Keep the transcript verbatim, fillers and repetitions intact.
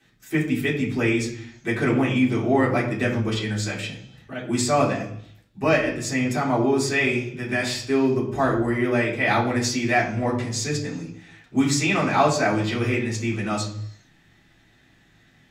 fifty fifty plays that could have went either or, like the Devin Bush interception. Right. We saw that. But at the same time, I will say that that's still the part where you're like, hey, I want to see that more consistently. We've seen on the outside with Joe Haden and Steven Nelson.